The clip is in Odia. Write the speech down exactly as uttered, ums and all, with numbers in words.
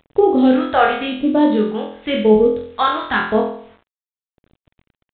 କୁ ଘରୁ ତଡ଼ି ଦେଇଥିବା ଯୋଗୁଁ ସେ ବହୁତ ଅନୁତାପ